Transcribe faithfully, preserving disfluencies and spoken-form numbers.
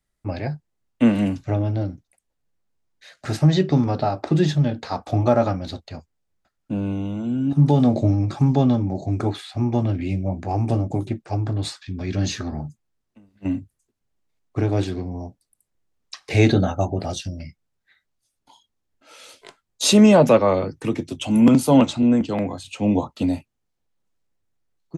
말이야. 응, 응. 그러면은 그 삼십 분마다 포지션을 다 번갈아 가면서 뛰어. 음, 한 번은 공, 한 번은 뭐 공격수, 한 번은 윙어, 뭐 한 번은 골키퍼, 한 번은 수비, 뭐 이런 식으로. 응. 그래가지고 뭐 대회도 나가고 나중에. 취미 하다가 그렇게 또 전문성을 찾는 경우가 진짜 좋은 것 같긴 해.